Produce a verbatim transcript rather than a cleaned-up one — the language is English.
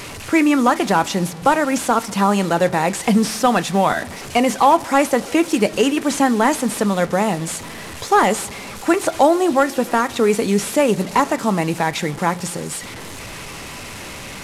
premium luggage options, buttery soft Italian leather bags, and so much more. And is all priced at fifty to eighty percent less than similar brands. Plus, Quince only works with factories that use safe and ethical manufacturing practices.